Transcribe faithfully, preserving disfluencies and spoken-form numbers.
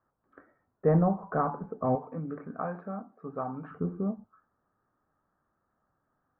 Dennoch gab es auch im Mittelalter Zusammenschlüsse